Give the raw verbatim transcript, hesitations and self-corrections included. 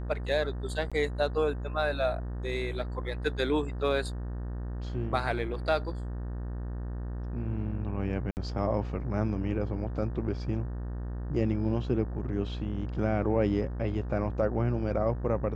parqueadero. Tú sabes que está todo el tema de la, de las corrientes de luz y todo eso. Sí. Bájale los tacos. Mm, no lo había pensado, Fernando. Mira, somos tantos vecinos y a ninguno se le ocurrió. Sí, claro, ahí, ahí están los tacos enumerados por apartamento.